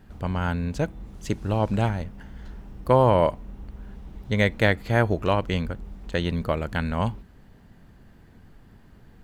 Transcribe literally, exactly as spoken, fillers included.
ประมาณสักสิบรอบได้ก็ยังไงแกแค่หกรอบเองก็ใจเย็นก่อนละกันเนาะ